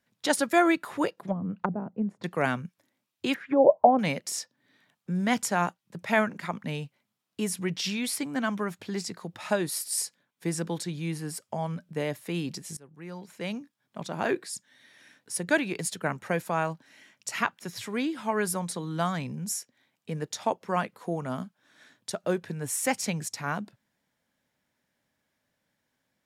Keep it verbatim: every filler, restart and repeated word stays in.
Just a very quick one about Instagram. If you're on it, Meta, the parent company, is reducing the number of political posts visible to users on their feed. This is a real thing, not a hoax. So go to your Instagram profile, tap the three horizontal lines in the top right corner to open the Settings tab.